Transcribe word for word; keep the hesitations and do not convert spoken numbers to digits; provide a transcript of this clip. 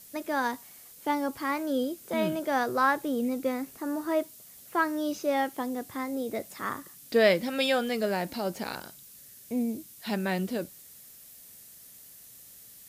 那个Frangipani在那个 lobby 那边、嗯、他们会放一些 Frangipani 的茶，对，他们用那个来泡茶，嗯，还蛮特别。